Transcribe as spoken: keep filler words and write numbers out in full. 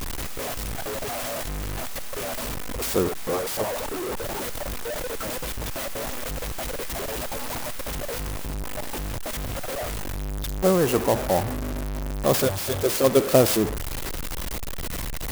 Oui, oui, je comprends. Non, c'est une question de principe.